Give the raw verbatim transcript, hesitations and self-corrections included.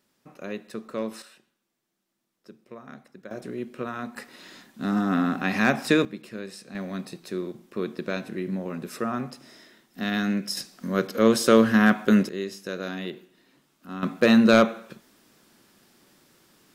I took off the plug, the battery plug. Uh, I had to because I wanted to put the battery more in the front. And what also happened is that I uh, bent up